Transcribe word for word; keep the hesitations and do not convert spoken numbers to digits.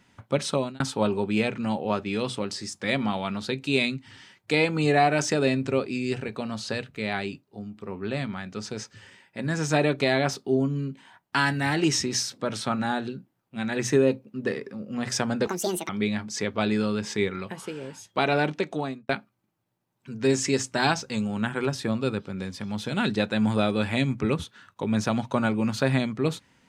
personas o al gobierno o a Dios o al sistema o a no sé quién que mirar hacia adentro y reconocer que hay un problema. Entonces es necesario que hagas un análisis personal, un análisis de, de un examen de conciencia, también si es válido decirlo. Así es. Para darte cuenta de si estás en una relación de dependencia emocional. Ya te hemos dado ejemplos, comenzamos con algunos ejemplos